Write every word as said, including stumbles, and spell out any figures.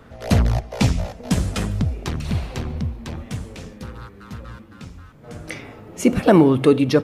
Si parla molto di